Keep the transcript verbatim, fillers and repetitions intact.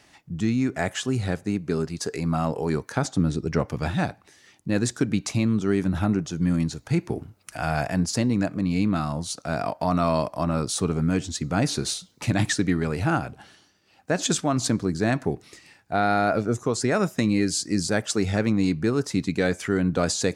Do you actually have the ability to email all your customers at the drop of a hat? Now, this could be tens or even hundreds of millions of people, uh, and sending that many emails uh, on a on a sort of emergency basis can actually be really hard. That's just one simple example. Uh, of, of course, the other thing is is actually having the ability to go through and dissect